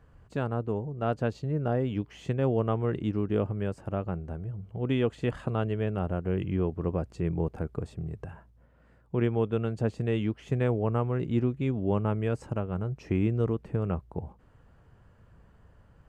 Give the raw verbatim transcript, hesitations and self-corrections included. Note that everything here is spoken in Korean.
지 않아도 나 자신이 나의 육신의 원함을 이루려 하며 살아간다면 우리 역시 하나님의 나라를 유업으로 받지 못할 것입니다. 우리 모두는 자신의 육신의 원함을 이루기 원하며 살아가는 죄인으로 태어났고